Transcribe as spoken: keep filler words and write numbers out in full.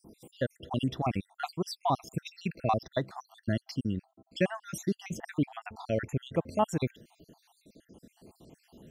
fifth, twenty twenty, as a response to the need caused by COVID nineteen. Generosity gives everyone the power to make a positive